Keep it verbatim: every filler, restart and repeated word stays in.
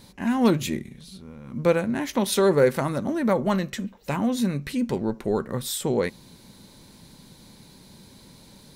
allergies. But a national survey found that only about one in two thousand people report a soy